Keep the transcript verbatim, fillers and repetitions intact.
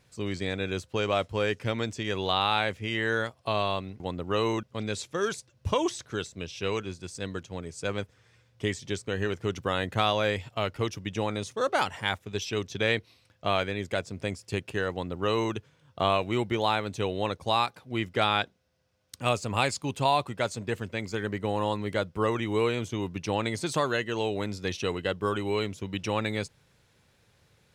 It's Louisiana. It is play-by-play coming to you live here um, on the road on this first post-Christmas show. It is December twenty-seventh. Casey Gisclair here with Coach Brian Colley. Uh, Coach will be joining us for about half of the show today. Uh, then he's got some things to take care of on the road. Uh, we will be live until one o'clock. We've got uh, some high school talk. We've got some different things that are going to be going on. We've got Brody Williams who will be joining us. It's our regular Wednesday show. We got Brody Williams who will be joining us.